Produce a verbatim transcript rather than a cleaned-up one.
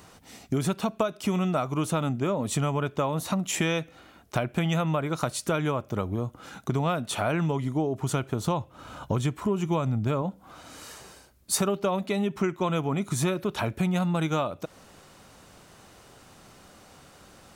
요새 텃밭 키우는 낙으로 사는데요. 지난번에 따온 상추에 달팽이 한 마리가 같이 딸려왔더라고요. 그동안 잘 먹이고 보살펴서 어제 풀어주고 왔는데요. 새로 따온 깻잎을 꺼내보니 그새 또 달팽이 한 마리가 따...